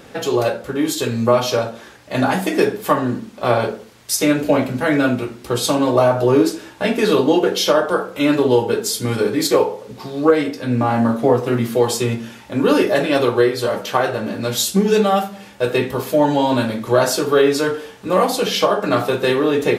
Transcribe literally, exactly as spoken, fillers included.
Gillette, produced in Russia, and I think that from a standpoint, comparing them to Persona Lab Blues, I think these are a little bit sharper and a little bit smoother. These go great in my Mercor thirty-four C, and really any other razor I've tried them in. They're smooth enough that they perform well in an aggressive razor, and they're also sharp enough that they really take